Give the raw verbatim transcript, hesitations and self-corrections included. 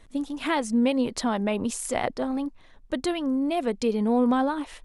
Thinking has many a time made me sad, darling, but doing never did in all my life.